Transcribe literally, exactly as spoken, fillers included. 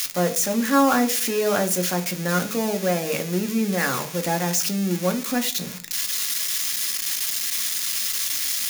But somehow I feel as if I could not go away and leave you now without asking you one question.